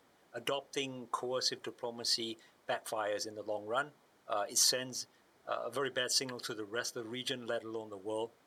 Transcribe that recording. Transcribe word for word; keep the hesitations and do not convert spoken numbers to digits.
adopting coercive diplomacy backfires in the long run. Uh, it sends uh, a very bad signal to the rest of the region, let alone the world.